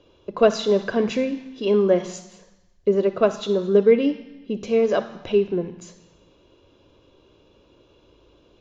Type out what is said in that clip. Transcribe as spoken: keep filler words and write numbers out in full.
A question of country, he enlists. Is it a question of liberty? He tears up the pavements.